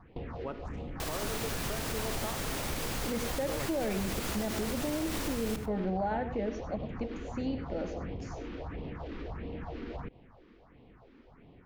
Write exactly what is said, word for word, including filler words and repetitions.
What part of the festival talk? The statuary is navigable field for the largest of deep-sea buzzards.